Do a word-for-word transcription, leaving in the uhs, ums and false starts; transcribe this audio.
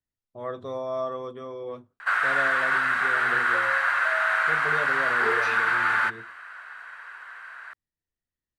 और तो और वो जो पैराग्लाइडिंग के राउंड हो गए, सब बढ़िया बढ़िया रहेगा इधर घूमने के लिए।